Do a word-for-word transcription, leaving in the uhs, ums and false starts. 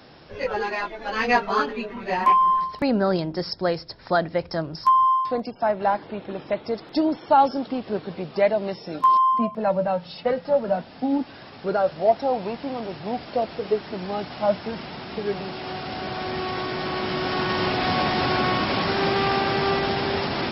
Three million displaced flood victims. twenty-five lakh people affected. two thousand people could be dead or missing. People are without shelter, without food, without water, waiting on the rooftops of their submerged houses to release.